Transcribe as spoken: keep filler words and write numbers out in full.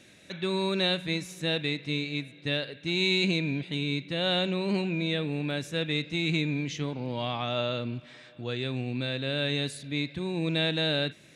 في السبت إذ تأتيهم حيتانهم يوم سبتهم شرعا ويوم لا يسبتون لا